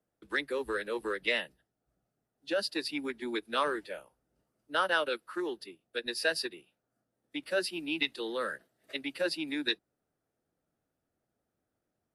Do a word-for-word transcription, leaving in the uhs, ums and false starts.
the brink over and over again. Just as he would do with Naruto. Not out of cruelty, but necessity. Because he needed to learn, and because he knew that